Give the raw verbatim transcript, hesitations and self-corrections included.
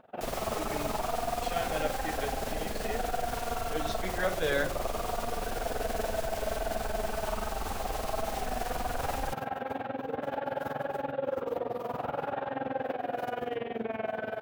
You can shine that up here. Can you see it? There's a speaker up there.